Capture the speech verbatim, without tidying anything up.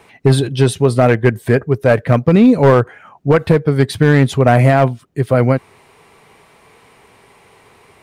Is it just was not a good fit with that company, or what type of experience would I have if I went